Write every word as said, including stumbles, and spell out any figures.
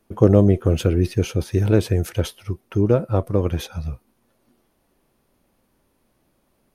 económico en servicios sociales e infraestructura ha progresado.